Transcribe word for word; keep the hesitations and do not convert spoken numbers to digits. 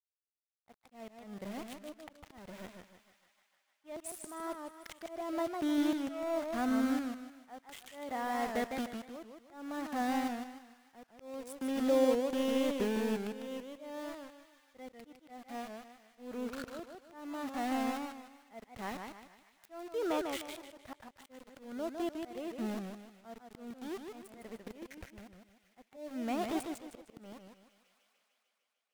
यस्मात्करमतीतोऽहम् अक्षरादपि उत्तमः अतोऽस्मि लोके देवेभ्यः प्रथितः पुरुषोत्तमः। अर्थात क्योंकि मैं अक्षर दोनों से परे हूँ और क्योंकि मैं सर्वश्रेष्ठ हूँ, अतः मैं इस जगत में